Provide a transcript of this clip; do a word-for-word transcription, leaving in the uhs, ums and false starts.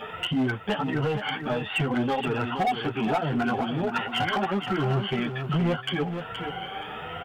qui perdurait euh, sur le nord de la France. Et puis là, malheureusement, ça change un peu. Hein, c'est l'ouverture.